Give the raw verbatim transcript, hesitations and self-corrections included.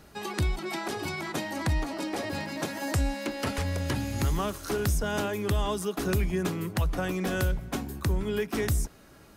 Nima qilsang rozi qilgin otangni, ko'ngli kes